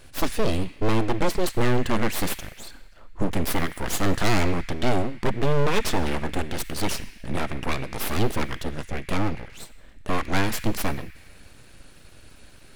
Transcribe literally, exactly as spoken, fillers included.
Sophie made the business known to her sisters, who considered for some time what to do, but being naturally of a good disposition, and having granted the same favor to the three calendars, they at last consented.